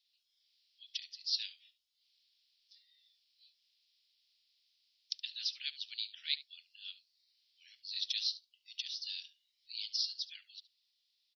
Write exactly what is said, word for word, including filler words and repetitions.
object itself. And that's what happens when you create one. Um, what happens is just, it just uh, the instance variables